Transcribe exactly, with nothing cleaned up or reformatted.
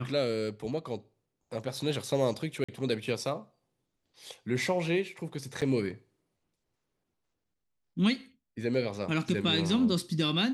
Donc là, euh, pour moi, quand un personnage ressemble à un truc, tu vois, et que tout le monde est habitué à ça, le changer, je trouve que c'est très mauvais. Oui. Ils aiment bien faire ça. Alors que Ils aiment par bien- exemple, dans Spider-Man,